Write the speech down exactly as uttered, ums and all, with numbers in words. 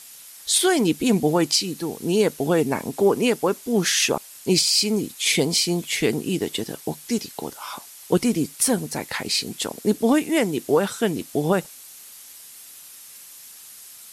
所以你并不会嫉妒，你也不会难过，你也不会不爽，你心里全心全意的觉得我弟弟过得好，我弟弟正在开心中，你不会怨，你不会恨，你不会